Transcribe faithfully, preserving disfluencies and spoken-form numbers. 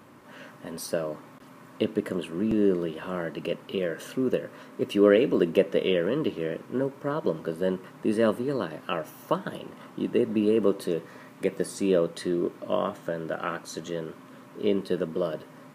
and so it becomes really hard to get air through there. If you are able to get the air into here, no problem, because then these alveoli are fine. You, they'd be able to get the C O two off and the oxygen into the blood.